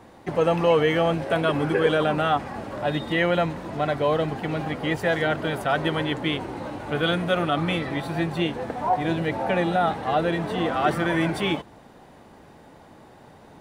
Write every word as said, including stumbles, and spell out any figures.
ఈ పదంలో వేగవంతంగా ముందుకు వెళ్ళాలన్నా అది కేవలం మన గౌరవ ముఖ్యమంత్రి కేసీఆర్ గారితోనే సాధ్యమని చెప్పి ప్రజలందరూ నమ్మి విశ్వసించి ఈరోజు ఎక్కడ వెళ్ళినా ఆదరించి ఆశీర్వదించి